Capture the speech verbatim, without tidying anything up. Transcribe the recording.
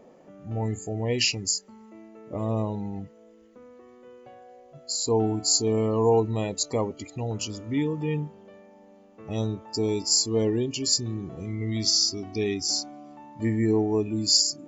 more informations. Um, so it's uh, roadmaps cover technologies building, and uh, it's very interesting. In these days we will list